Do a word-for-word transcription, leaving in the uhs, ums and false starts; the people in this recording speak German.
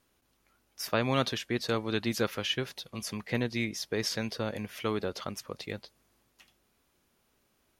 Zwei Monate später wurde dieser verschifft und zum Kennedy Space Center in Florida transportiert.